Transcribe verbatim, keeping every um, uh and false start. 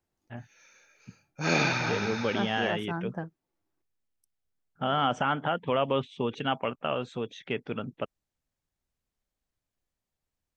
चलो बढ़िया काफी है ये आसान तो। था। हाँ आसान था, थोड़ा बहुत सोचना पड़ता और सोच के तुरंत